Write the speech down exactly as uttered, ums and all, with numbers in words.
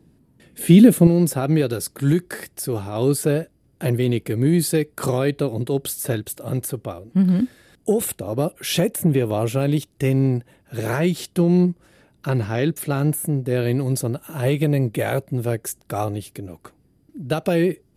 Viele von uns haben ja das Glück, zu Hause ein wenig Gemüse, Kräuter und Obst selbst anzubauen. Mhm. Oft aber schätzen wir wahrscheinlich den Reichtum an Heilpflanzen, der in unseren eigenen Gärten wächst, gar nicht genug. Dabei